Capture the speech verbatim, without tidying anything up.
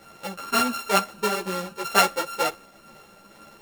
and concept building discipleship.